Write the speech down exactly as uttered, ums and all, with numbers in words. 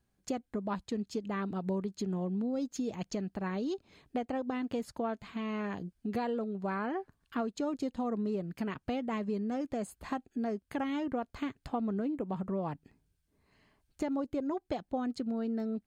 ចិត្តរបស់ជនជាតិដើម Aboriginal មួយជាអចិន្ត្រៃយ៍ដែលត្រូវបានគេស្គាល់ថា Galungwal ឲ្យចូលជាធរមានខណៈពេលដែលវានៅតែស្ថិតនៅក្រៅរដ្ឋធម្មនុញ្ញរបស់រដ្ឋ ជាមួយទៀតនោះពាក់ព័ន្ធជាមួយនឹង